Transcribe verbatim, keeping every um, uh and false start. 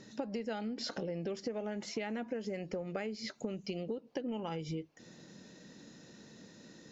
Es pot dir, doncs, que la indústria valenciana presenta un baix contingut tecnològic.